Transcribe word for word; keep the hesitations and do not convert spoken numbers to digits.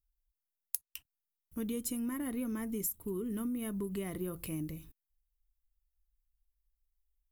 Odiechieng' mar ariyo mar dhi skul, nomiya buge ariyo kende.